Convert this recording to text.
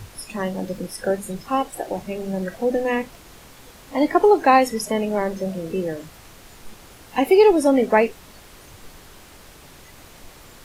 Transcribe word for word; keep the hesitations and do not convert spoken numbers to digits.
trying on different skirts and tops that were hanging on the clothing rack, and a couple of guys were standing around drinking beer. I figured it was only right